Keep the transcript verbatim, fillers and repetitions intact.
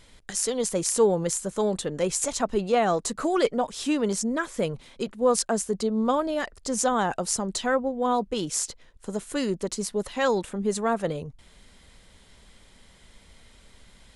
As soon as they saw Mister Thornton, they set up a yell. To call it not human is nothing. It was as the demoniac desire of some terrible wild beast for the food that is withheld from his ravening.